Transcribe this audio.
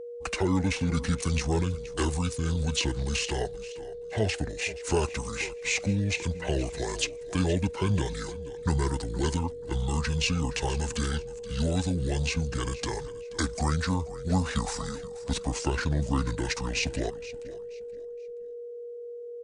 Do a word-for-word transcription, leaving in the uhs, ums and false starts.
tirelessly to keep things running, everything would suddenly stop. Hospitals, factories, schools, and power plants, they all depend on you. No matter the weather, emergency, or time of day, you're the ones who get it done. At Grainger, we're here for you with professional-grade industrial supplies.